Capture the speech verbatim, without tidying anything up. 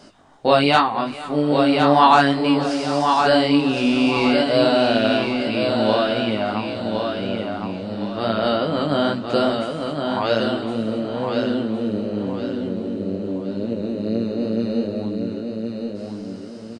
ويعفو عن السيئات ويعلم ما تفعلون